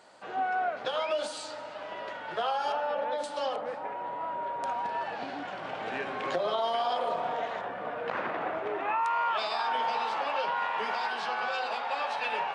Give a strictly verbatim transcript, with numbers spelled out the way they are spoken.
Dames naar de start. Klaar. Ja, nu gaat het spannen. Nu gaan we zo geweldig applaus geven.